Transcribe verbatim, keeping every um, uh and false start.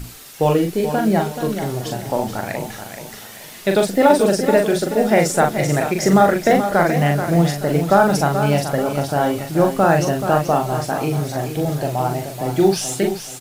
politiikan ja tutkimuksen konkareita. Ja tuossa tilaisuudessa pidetyissä puheissa esimerkiksi Mauri Pekkarinen muisteli kansanmiestä, joka sai jokaisen tapaamansa ihmisen tuntemaan, että Jussi